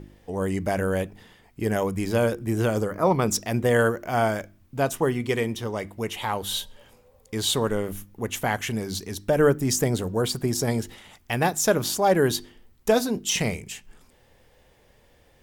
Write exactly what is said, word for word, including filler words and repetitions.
or are you better at, you know, these uh, these other elements? And they're uh, that's where you get into like which house is sort of, which faction is is better at these things or worse at these things. And that set of sliders doesn't change.